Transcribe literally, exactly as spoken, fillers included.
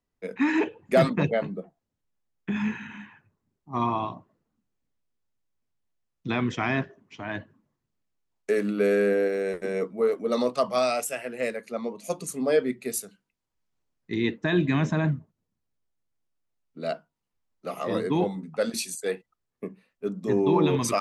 جامده جامده. اه لا مش عارف مش عارف. ال- و- ولما طب هسهلها لك، لما بتحطه في الميه بيتكسر. ايه التلج مثلا؟ لا لا، هو هو الضوء. ما بيتبلش ازاي؟ الضوء الضوء لما صح.